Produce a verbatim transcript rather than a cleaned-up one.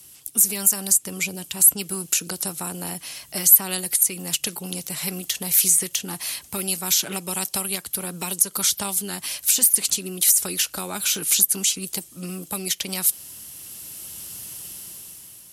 związane z tym, że na czas nie były przygotowane sale lekcyjne, szczególnie te chemiczne, fizyczne, ponieważ laboratoria, które bardzo kosztowne, wszyscy chcieli mieć w swoich szkołach, wszyscy musieli te pomieszczenia w